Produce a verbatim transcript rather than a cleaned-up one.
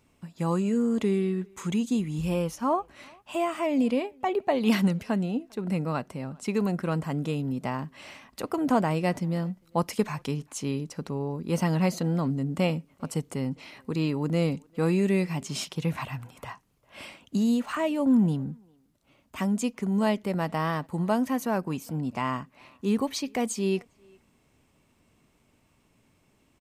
여유를 부리기 위해서 해야 할 일을 빨리빨리 하는 편이 좀 된 것 같아요. 지금은 그런 단계입니다. 조금 더 나이가 들면 어떻게 바뀔지 저도 예상을 할 수는 없는데 어쨌든 우리 오늘 여유를 가지시기를 바랍니다. 이화용님, 당직 근무할 때마다 본방사수하고 있습니다. 일곱 시까지